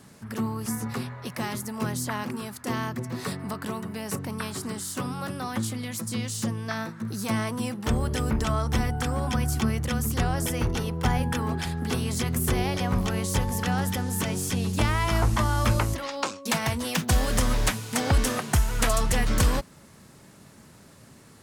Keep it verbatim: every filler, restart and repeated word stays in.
грусть, и каждый мой шаг не в такт. Вокруг бесконечный шум, а ночью лишь тишина. Я не буду долго думать, вытру слезы и пойду ближе к целям, выше к звездам, засияю поутру. Я не буду, буду долго думать.